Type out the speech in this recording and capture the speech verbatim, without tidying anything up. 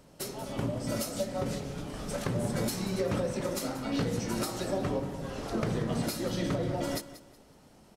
Si après c'est comme ça, achète, tu marches devant toi. C'est parce que j'ai failli